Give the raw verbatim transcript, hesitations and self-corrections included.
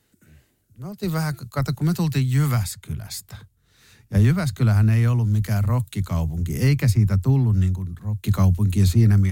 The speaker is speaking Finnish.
me oltiin vähän, kato, kun me tultiin Jyväskylästä. Ja Jyväskylähän ei ollut mikään rokkikaupunki, eikä siitä tullut niin kuin rokkikaupunki siinä mielessä.